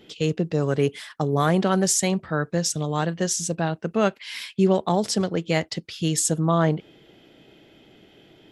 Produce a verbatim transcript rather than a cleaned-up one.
capability, aligned on the same purpose, and a lot of this is about the book, you will ultimately get to peace of mind.